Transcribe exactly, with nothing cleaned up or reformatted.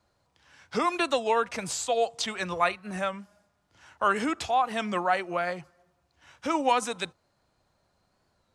Whom did the Lord consult to enlighten him? Or who taught him the right way? Who was it that